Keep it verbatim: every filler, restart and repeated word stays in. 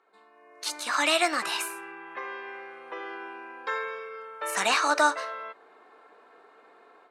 聞き惚れるのです。それほど